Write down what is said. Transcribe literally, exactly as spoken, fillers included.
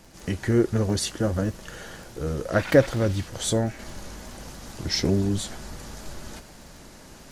et que le recycleur va être euh, à quatre-vingt-dix pour cent de choses